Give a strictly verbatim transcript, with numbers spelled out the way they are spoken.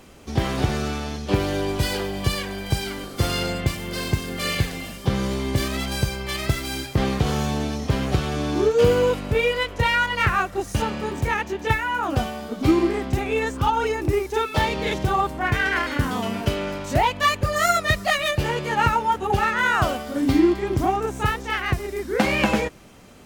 Ooh, feeling down and out, cause something's got you down. A gloomy day is all you need to make it go frown. Take that gloomy day and make it all worthwhile. You control the sunshine if you grieve.